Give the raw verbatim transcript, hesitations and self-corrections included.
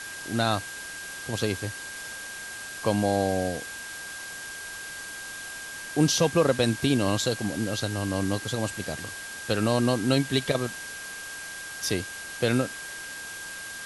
una... ¿Cómo se dice? Como... un soplo repentino, no sé cómo, no sé, no, no, no sé cómo explicarlo. Pero no, no, no implica... Sí, pero no...